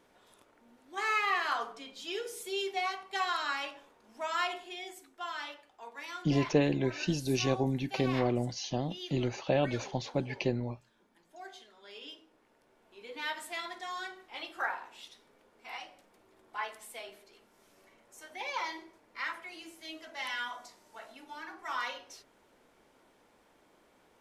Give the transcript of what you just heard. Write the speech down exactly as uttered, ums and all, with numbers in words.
Il était le fils de Jérôme Duquesnoy l'Ancien et le frère de François Duquesnoy.